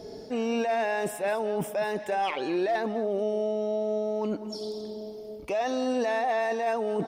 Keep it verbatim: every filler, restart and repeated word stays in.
كلا سوف تعلمون كلا لو